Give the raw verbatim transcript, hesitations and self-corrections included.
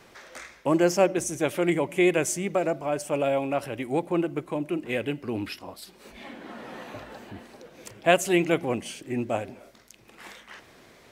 Und deshalb ist es ja völlig okay, dass sie bei der Preisverleihung nachher die Urkunde bekommt und er den Blumenstrauß. Herzlichen Glückwunsch Ihnen beiden.